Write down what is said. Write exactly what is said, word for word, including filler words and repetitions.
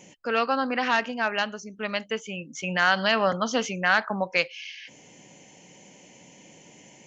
Que luego cuando miras a alguien hablando simplemente sin, sin nada nuevo, no sé, sin nada como que